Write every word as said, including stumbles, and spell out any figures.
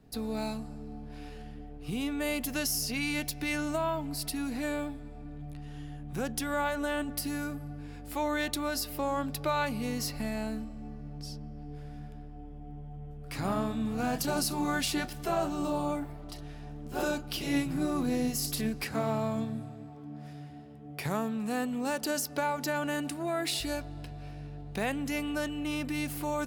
Well, he made the sea, it belongs to him, the dry land too, for it was formed by his hands. Come, let us worship the Lord, the King who is to come. Come then, let us bow down and worship, bending the knee before